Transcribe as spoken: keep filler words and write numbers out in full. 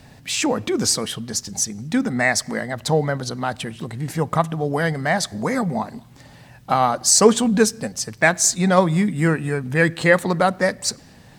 Sure, do the social distancing, do the mask wearing. I've told members of my church, look, if you feel comfortable wearing a mask, wear one. Uh, social distance, if that's, you know, you, you're, you're very careful about that,